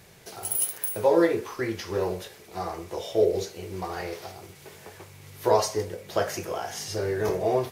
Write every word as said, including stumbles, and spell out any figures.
Uh, I've already pre-drilled um, the holes in my um, frosted plexiglass. So you're going to want